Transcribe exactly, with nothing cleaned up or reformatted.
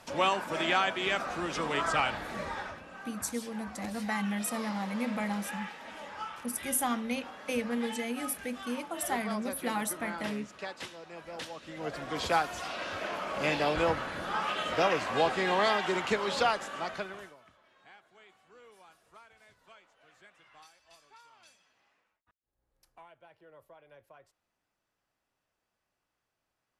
twelve for the I B F Cruiserweight title. पीछे वो लग जाएगा, बैनर सा लगा लेंगे बड़ा सा, उसके सामने टेबल हो जाएगी, उस पे केक और साइडों में flowers petal. And O'Neal Bell is walking around getting hit with shots, not cutting the ring off. Halfway through on Friday Night Fights, presented by AutoZone. All right, back here in our Friday Night Fights.